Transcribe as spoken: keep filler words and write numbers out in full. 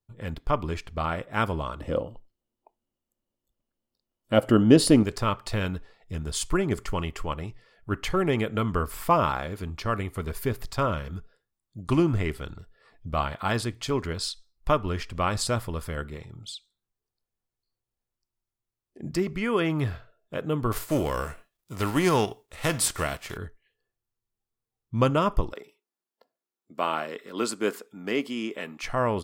and published by Avalon Hill. After missing the top ten in the spring of twenty twenty, returning at number five and charting for the fifth time, Gloomhaven by Isaac Childress, published by Cephalofair Games. Debuting at number four, the real head-scratcher, Monopoly by Elizabeth Magee and Charles